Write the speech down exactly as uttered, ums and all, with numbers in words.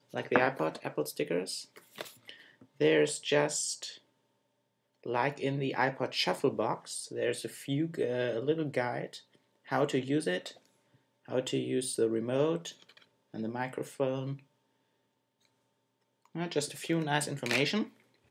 like the iPod, Apple stickers. There's just, like in the iPod Shuffle box, there's a few, uh, a little guide how to use it, how to use the remote and the microphone. Uh, just a few nice information.